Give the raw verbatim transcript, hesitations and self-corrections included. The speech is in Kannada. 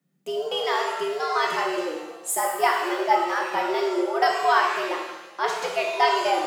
ತಿಂಡಿನ ತಿನ್ನೋ ಮಾತಾಡಿದ್ರು. ಸದ್ಯ ನಂಗದ್ನ ಕಣ್ಣಲ್ಲಿ ನೋಡಕ್ಕೂ ಆಗ್ತಿಲ್ಲ, ಅಷ್ಟು ಕೆಟ್ಟಾಗಿದೆ.